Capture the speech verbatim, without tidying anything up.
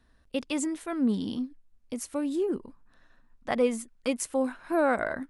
It isn't for me, it's for you. That is, it's for her.